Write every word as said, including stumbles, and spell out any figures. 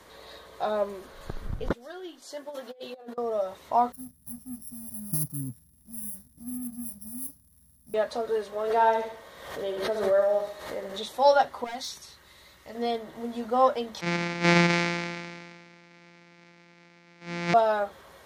Um, it's really simple to get. You gotta go to Far. You gotta talk to this one guy, and he becomes a werewolf, and just follow that quest. And then when you go and uh,